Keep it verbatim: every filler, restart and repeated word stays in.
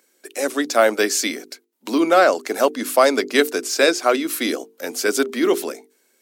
every time they see it. Blue Nile can help you find the gift that says how you feel and says it beautifully.